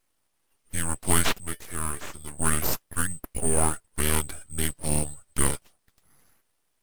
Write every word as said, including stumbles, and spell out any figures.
He replaced Mick Harris in the race, bringing Poor band Napalm Death.